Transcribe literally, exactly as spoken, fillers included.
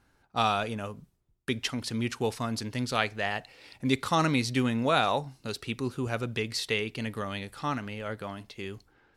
uh, you know, big chunks of mutual funds and things like that, and the economy is doing well, those people who have a big stake in a growing economy are going to